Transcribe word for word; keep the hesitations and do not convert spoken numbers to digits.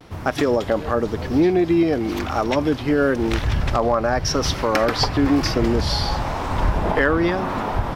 I feel like I'm part of the community and I love it here, and I want access for our students in this area.